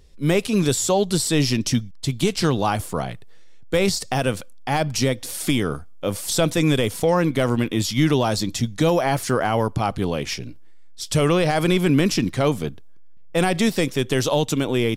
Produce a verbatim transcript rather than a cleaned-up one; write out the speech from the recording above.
making the sole decision to to get your life right based out of abject fear of something that a foreign government is utilizing to go after our population. It's totally haven't even mentioned COVID. And I do think that there's ultimately a